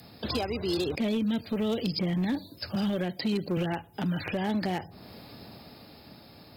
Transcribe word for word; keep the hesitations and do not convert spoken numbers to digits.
ya bibiri gaye impapuro ijana twahora tuyigura amafaranga